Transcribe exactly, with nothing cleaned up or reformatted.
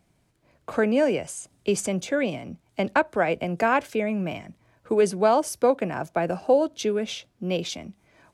Cornelius, a centurion, an upright and God-fearing man, who is well spoken of by the whole Jewish nation,